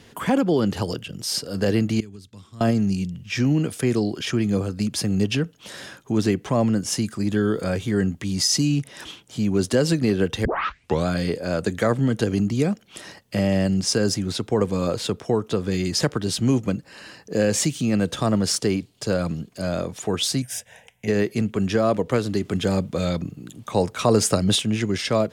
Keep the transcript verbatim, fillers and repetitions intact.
credible intelligence that India was behind the June fatal shooting of Hardeep Singh Nijjar, who was a prominent Sikh leader uh, here in B C. He was designated a terrorist by uh, the government of India and says he was supportive of a, support of a separatist movement uh, seeking an autonomous state um, uh, for Sikhs in Punjab, or present-day Punjab, um, called Khalistan. Mister Nijjar was shot